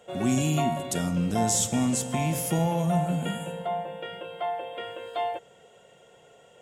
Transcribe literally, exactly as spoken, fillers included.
We've done this once before.